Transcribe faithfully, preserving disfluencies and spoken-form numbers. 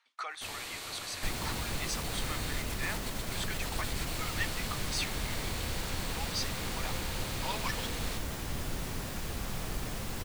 colle sur le livre parce que ça fait cool et ça reçoit un peu l'univers, plus que tu crois qu'ils font eux-mêmes des commissions uniques pour ces livres-là. Oh, moi je pense